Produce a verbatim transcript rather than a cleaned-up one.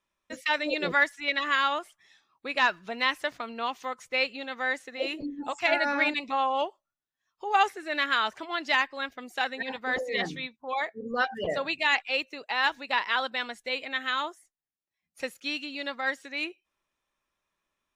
Southern University in the house. We got Vanessa from Norfolk State University. Okay, the green and gold. Who else is in the house? Come on, Jacqueline from Southern University at Shreveport. Love it. So we got A through F. We got Alabama State in the house. Tuskegee University.